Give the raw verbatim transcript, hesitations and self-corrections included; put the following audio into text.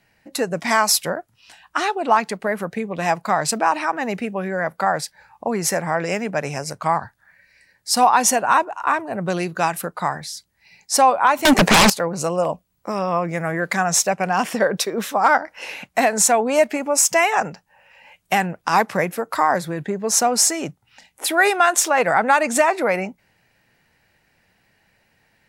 To the pastor, I would like to pray for people to have cars. About how many people here have cars? Oh, he said, hardly anybody has a car. So I said, I'm, I'm going to believe God for cars. So I think the pastor was a little, oh, you know, you're kind of stepping out there too far. And so we had people stand. And I prayed for cars. We had people sow seed. Three months later, I'm not exaggerating,